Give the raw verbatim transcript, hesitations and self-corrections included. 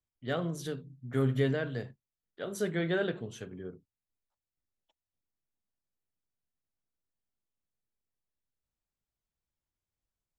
Yalnızca gölgelerle, yalnızca gölgelerle konuşabiliyorum.